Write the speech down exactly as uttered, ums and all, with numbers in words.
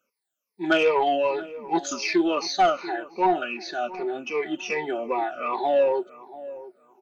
没有，我我只去过上海逛了一下，可能就一天游吧。然后